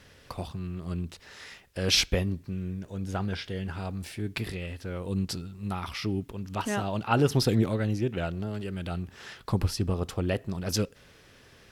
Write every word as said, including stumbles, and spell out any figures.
kochen und äh, Spenden und Sammelstellen haben für Geräte und Nachschub und Wasser ja. und alles muss ja irgendwie organisiert werden. Ne? Und die haben ja dann kompostierbare Toiletten und also